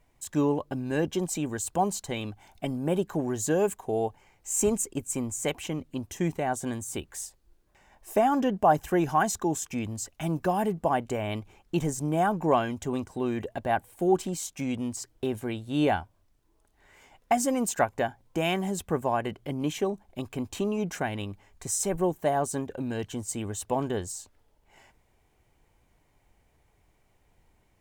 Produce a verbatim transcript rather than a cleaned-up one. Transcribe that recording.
School Emergency Response Team and Medical Reserve Corps since its inception in two thousand six. Founded by three high school students and guided by Dan, it has now grown to include about forty students every year. As an instructor, Dan has provided initial and continued training to several thousand emergency responders.